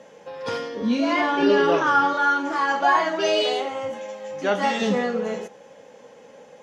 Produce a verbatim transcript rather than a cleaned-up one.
You don't know how long have I waited to touch your lips.